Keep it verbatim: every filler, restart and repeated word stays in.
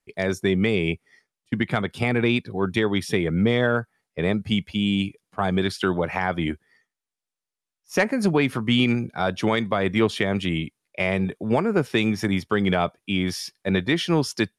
as they may, to become a candidate, or dare we say a mayor, an M P P, prime minister, what have you. Seconds away from being uh, joined by Adil Shamji, and one of the things that he's bringing up is an additional st-